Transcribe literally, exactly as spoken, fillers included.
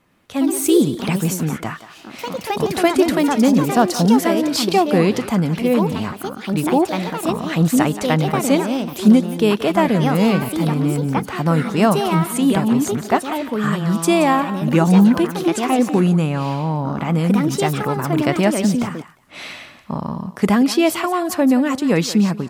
can see라고 했습니다. twenty twenty는 여기서 정사의 치력을 뜻하는 표현이에요. 그리고 어, hindsight라는 것은 뒤늦게 깨달음을 나타내는 단어이고요. can see라고 했으니까 아, 이제야 명백히 잘 보이네요 라는 문장으로 마무리가 되었습니다. 어, 그 당시의 상황 설명을 아주 열심히 하고